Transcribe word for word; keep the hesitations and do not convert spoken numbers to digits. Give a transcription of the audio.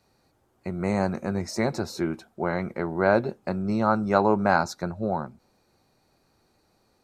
A man in a Santa suit wearing a red and neon yellow mask and horn.